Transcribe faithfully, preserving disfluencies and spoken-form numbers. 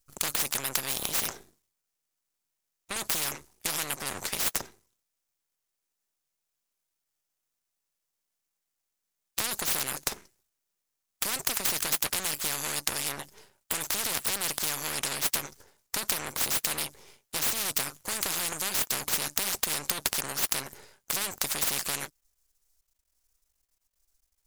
kaksikymmentäviisi. Lukija Johanna Blomqvist. Alkusanat. Kvanttifysiikasta energiahoitoihin on kirja energiahoidoista, kokemuksistani ja siitä, kuinka hain vastauksia tehtyjen tutkimusten, kvanttifysiikan